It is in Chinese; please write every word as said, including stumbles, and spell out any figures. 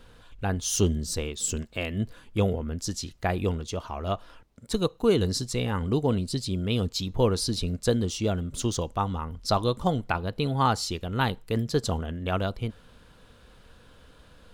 让顺势顺缘，用我们自己该用的就好了。这个贵人是这样，如果你自己没有急迫的事情，真的需要人出手帮忙，找个空打个电话写个 LINE 跟这种人聊聊天。